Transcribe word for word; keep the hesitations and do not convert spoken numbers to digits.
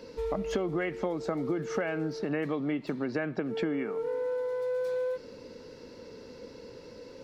I'm so grateful some good friends enabled me to present them to you.